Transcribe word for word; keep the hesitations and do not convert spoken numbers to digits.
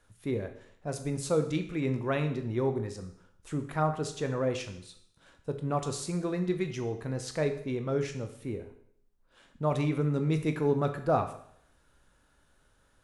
Fear has been so deeply ingrained in the organism through countless generations that not a single individual can escape the emotion of fear. Not even the mythical Macduff,